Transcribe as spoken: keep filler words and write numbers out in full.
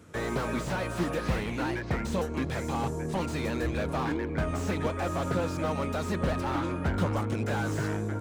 And we sight through the flame like salt and pepper, Fonzie and them leather. Say whatever cause no one does it better. Corrupt and does